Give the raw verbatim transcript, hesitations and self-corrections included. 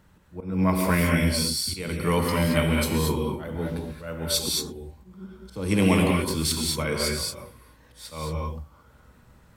one of my friends, he had a girlfriend that went to a rival, rival school. So he didn't want to go to the school by himself. So